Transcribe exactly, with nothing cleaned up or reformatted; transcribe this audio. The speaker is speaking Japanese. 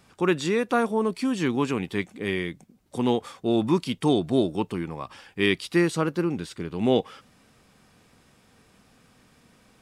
これ自衛隊法のきゅうじゅうご条にて、えー、この武器等防護というのが、えー、規定されてるんですけれども、